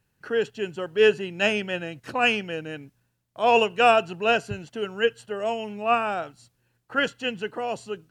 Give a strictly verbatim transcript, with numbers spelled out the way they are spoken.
Christians are busy naming and claiming and all of God's blessings to enrich their own lives. Christians across the